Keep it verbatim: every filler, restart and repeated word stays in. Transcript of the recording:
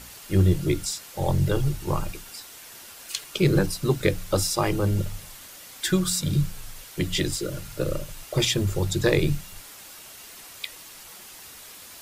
unit width on the right. Okay, let's look at assignment two C, which is uh, the question for today.